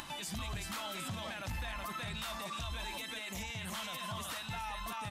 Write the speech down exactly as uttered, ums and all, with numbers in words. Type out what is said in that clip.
It's more they known. Matter of fact, but they love her. Better get that hand, hunter. It's that live with that